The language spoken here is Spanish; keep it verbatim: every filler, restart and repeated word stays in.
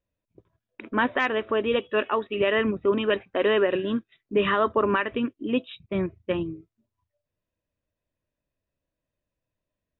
Más tarde fue director auxiliar del Museo Universitario de Berlín, dejado por Martin Lichtenstein.